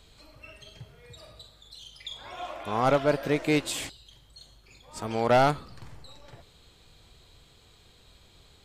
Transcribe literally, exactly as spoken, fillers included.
No, Robert Rikić. Samura.